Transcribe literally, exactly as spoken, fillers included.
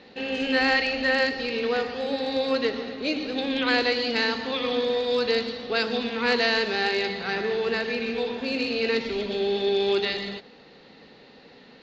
النار ذات الوقود إذ هم عليها قعود وهم على ما يفعلون بالمؤمنين شهود